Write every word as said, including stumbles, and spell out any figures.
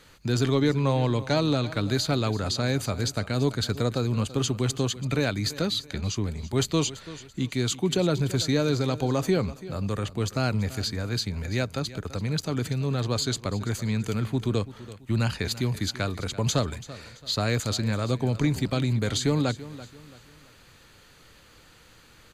Desde el Gobierno local, la alcaldesa Laura Sáez ha destacado que se trata de unos presupuestos realistas, que no suben impuestos y que escuchan las necesidades de la población, dando respuesta a necesidades inmediatas, pero también estableciendo unas bases para un crecimiento en el futuro y una gestión fiscal responsable. Sáez ha señalado como principal inversión la